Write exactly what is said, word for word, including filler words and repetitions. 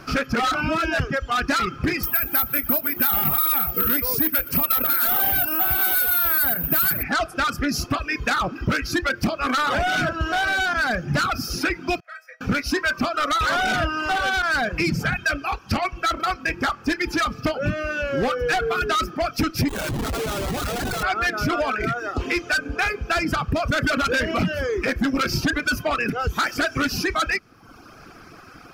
That business that's been going down, receive a turnaround. That health that's been stalling down, receive a turnaround. That single person, receive a turnaround. He said the Lord turned around the captivity of thought. Whatever that's brought you to whatever makes you worry, in the name that is above every other name, if you will receive it this morning, I said receive it.